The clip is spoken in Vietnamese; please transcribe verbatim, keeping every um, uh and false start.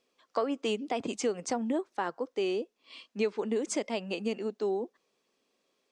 có uy tín tại thị trường trong nước và quốc tế. Nhiều phụ nữ trở thành nghệ nhân ưu tú.